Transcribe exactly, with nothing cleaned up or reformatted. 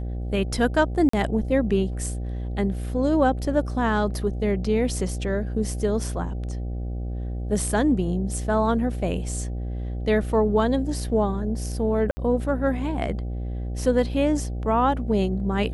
They took up the net with their beaks and flew up to the clouds with their dear sister who still slept. The sunbeams fell on her face. Therefore one of the swans soared over her head, so that his broad wing might